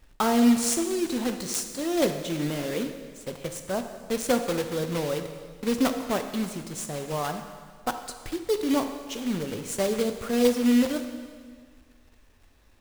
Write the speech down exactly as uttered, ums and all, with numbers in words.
"I am sorry to have disturbed you, Mary," said Hesper, herself a little annoyed. It was not quite easy to say why, but people do not generally say their prayers in the middle of